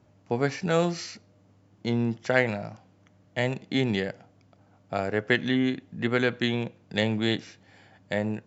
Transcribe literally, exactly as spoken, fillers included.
professionals in China and India are rapidly developing language and